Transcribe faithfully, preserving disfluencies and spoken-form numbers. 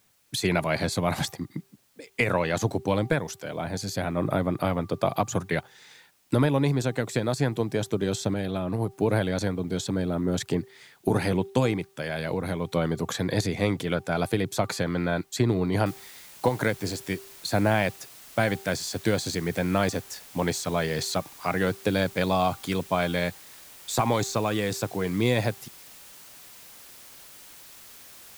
siinä vaiheessa varmasti eroja sukupuolen perusteella. Eihän se, sehän on aivan, aivan tota absurdia. No meillä on ihmisoikeuksien asiantuntijastudiossa, meillä on huippu-urheilija-asiantuntijossa, meillä on myöskin urheilutoimittaja ja urheilutoimituksen esihenkilö täällä. Filip Sakseen, mennään sinuun ihan konkreettisesti. Sä näet päivittäisessä työssäsi, miten naiset monissa lajeissa harjoittelee, pelaa, kilpailee samoissa lajeissa kuin miehet.